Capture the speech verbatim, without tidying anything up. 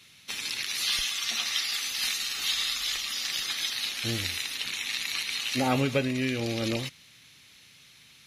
Hmm. Naamoy ba ninyo yung ano?